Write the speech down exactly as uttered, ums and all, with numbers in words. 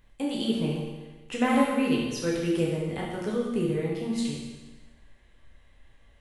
In the evening, dramatic readings were to be given at the Little Theatre in King Street.